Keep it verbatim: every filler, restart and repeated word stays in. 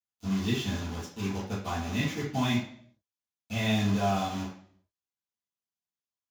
the musician was able to find an entry point and um,